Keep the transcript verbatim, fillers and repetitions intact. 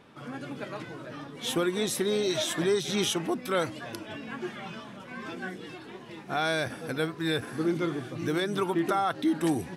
स्वर्गीय श्री सुरेश जी सुपुत्र देवेंद्र गुप्ता देवेंद्र गुप्ता टीटू